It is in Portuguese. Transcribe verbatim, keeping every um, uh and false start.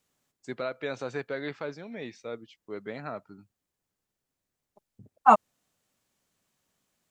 Se parar pra pensar, você pega e faz em um mês, sabe? Tipo, é bem rápido.